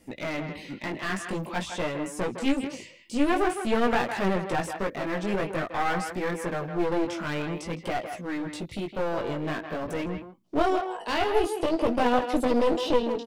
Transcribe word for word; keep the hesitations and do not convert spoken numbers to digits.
and and asking questions. So do you do you ever feel that kind of desperate energy, like there are spirits that are really trying to get through to people in that building? Well, I always think about, because I mentioned